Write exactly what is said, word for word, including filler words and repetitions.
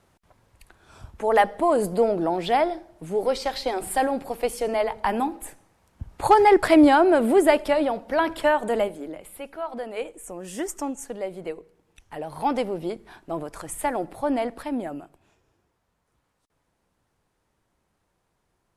Pour la pose d'ongles Angèle, vous recherchez un salon professionnel à Nantes? Pronel Premium vous accueille en plein cœur de la ville. Ses coordonnées sont juste en dessous de la vidéo. Alors rendez-vous vite dans votre salon Pronel Premium.